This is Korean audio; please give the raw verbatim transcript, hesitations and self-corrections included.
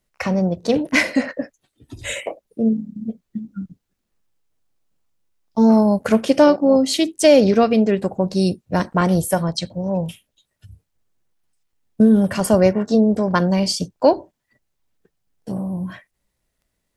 가는 느낌? 음, 어, 그렇기도 하고, 실제 유럽인들도 거기 마- 많이 있어가지고, 음, 가서 외국인도 만날 수 있고, 또